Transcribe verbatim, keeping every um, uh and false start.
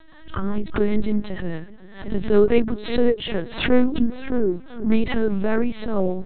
Eyes burned into her, as though they would search her through and through, read her very soul.